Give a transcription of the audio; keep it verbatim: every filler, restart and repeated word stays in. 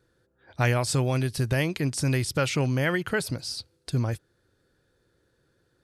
I also wanted to thank and send a special Merry Christmas to my